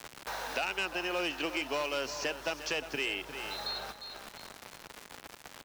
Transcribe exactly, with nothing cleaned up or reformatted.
Damjan Danilović, drugi gol, sedam četiri.